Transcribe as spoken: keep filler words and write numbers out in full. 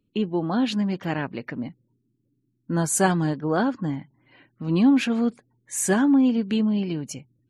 и бумажными корабликами. Но самое главное, в нем живут самые любимые люди.